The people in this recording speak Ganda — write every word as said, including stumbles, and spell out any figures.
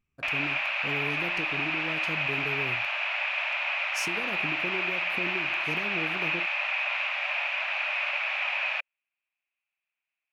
katono olwo wegatte ku luguudo lwa Kyaddondo Road. Sigala ku mukono gwa kkono era bw'ovugako